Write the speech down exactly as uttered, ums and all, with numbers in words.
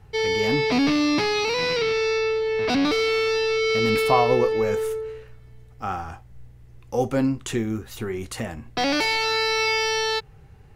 again. And then follow it with uh, open, two, three, ten.